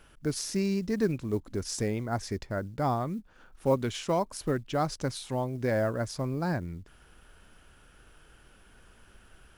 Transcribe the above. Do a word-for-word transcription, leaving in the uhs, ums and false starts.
The sea didn't look the same as it had done, for the shocks were just as strong there as on land.